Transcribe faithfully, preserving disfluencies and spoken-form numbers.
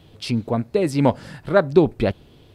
cinquantesimo raddoppia